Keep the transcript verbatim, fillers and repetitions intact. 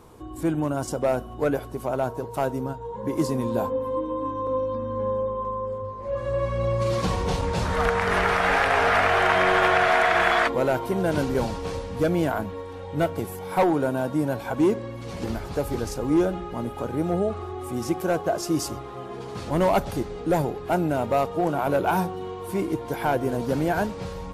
في المناسبات والاحتفالات القادمة بإذن الله. ولكننا اليوم جميعا نقف حول نادينا الحبيب لنحتفل سويا ونكرمه في ذكرى تأسيسه، ونؤكد له أننا باقون على العهد في اتحادنا جميعا